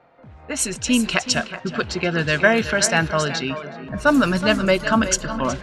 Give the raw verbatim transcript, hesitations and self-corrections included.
This is Team Ketchup, who put together their very first anthology, and some of them had never made comics before.